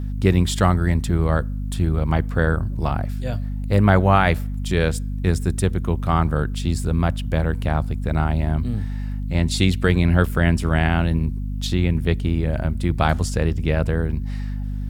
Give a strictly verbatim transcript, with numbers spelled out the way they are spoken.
getting stronger into our to uh, my prayer life. Yeah. And my wife just is the typical convert. She's the much better Catholic than I am. Mm. And she's bringing her friends around, and she and Vicki uh, do Bible study together. And